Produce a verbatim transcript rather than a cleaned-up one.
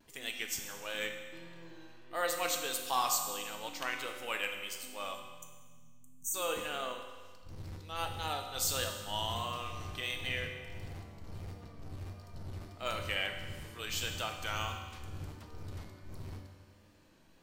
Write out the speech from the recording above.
anything that gets in your way. Or as much of it as possible, you know, while trying to avoid enemies as well. So, you know, not, not necessarily a long game here. Okay, really should have ducked down.